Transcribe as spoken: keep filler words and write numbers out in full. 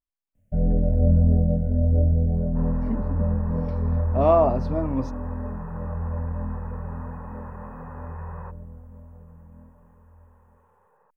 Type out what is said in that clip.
اه اسماء المس...